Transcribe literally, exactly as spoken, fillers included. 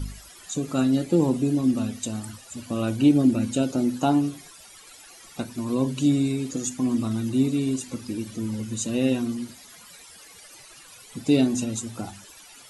sukanya tuh hobi membaca, apalagi membaca tentang teknologi, terus pengembangan diri, seperti itu. Hobi saya yang itu yang saya suka.